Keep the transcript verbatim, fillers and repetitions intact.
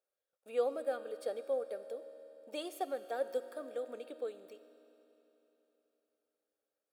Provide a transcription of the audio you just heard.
వ్యోమగాములు చనిపోవటంతో దేశమంతా దుఃఖంలో మునిగిపోయింది.